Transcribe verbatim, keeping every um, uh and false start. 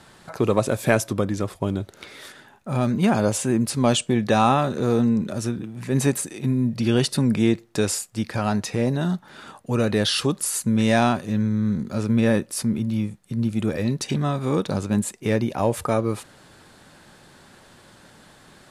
Oder was erfährst du bei dieser Freundin? Ähm, ja, dass eben zum Beispiel da, ähm, also wenn es jetzt in die Richtung geht, dass die Quarantäne oder der Schutz mehr im, also mehr zum individuellen Thema wird, also wenn es eher die Aufgabe